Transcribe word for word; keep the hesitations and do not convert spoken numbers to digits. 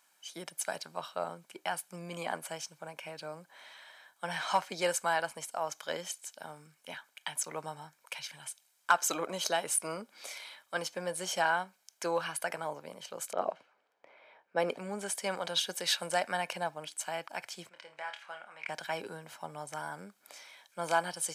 jede zweite Woche die ersten Mini-Anzeichen von Erkältung und hoffe jedes Mal, dass nichts ausbricht. Ähm, ja, als Solomama kann ich mir das absolut nicht leisten und ich bin mir sicher, du hast da genauso wenig Lust drauf. Mein Immunsystem unterstütze ich schon seit meiner Kinderwunschzeit aktiv mit den wertvollen Omega drei Ölen von Norsan. Norsan hat es sich